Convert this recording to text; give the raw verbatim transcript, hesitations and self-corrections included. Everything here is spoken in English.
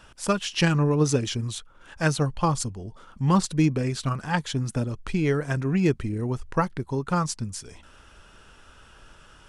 Such generalizations as are possible must be based on actions that appear and reappear with practical constancy.